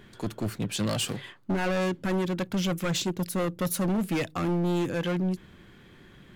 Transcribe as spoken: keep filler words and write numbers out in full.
skutków nie przynoszą. No ale panie redaktorze, właśnie to, co, to, co mówię, oni rolnicy